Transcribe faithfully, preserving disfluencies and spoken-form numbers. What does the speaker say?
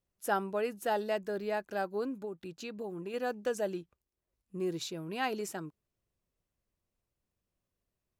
चांबळीत जाल्ल्या दर्याक लागून बोटीची भोंवडी रद्द जाली, निरशेवणी आयली सामकी.